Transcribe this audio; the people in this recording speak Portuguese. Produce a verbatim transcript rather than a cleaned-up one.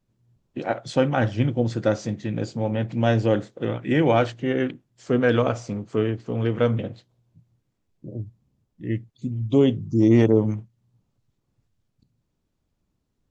Ah, só imagino como você está se sentindo nesse momento, mas olha, eu eu acho que foi melhor assim, foi, foi um livramento. E que doideira.